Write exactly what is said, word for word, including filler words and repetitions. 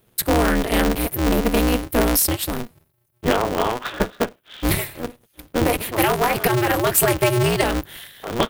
scorned, and maybe they need their own snitch line. Yeah, well. they, they don't like them, but it looks like they need them. I'm, look,